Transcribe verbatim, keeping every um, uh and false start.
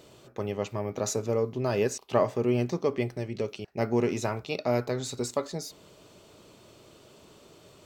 ponieważ mamy trasę Velo Dunajec, która oferuje nie tylko piękne widoki na góry i zamki, ale także satysfakcję